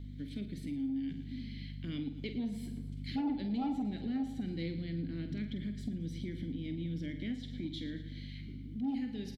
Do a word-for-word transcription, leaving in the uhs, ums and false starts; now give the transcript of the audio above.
for focusing on that. Um, it was kind of amazing that last Sunday when uh, Doctor Huxman was here from E M U as our guest preacher, we had those